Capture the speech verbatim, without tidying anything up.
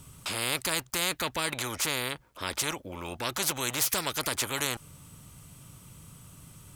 हें काय तें कपाट घेवचें हाचेर उलोवपाकच भंय दिसता म्हाका ताचे कडेन.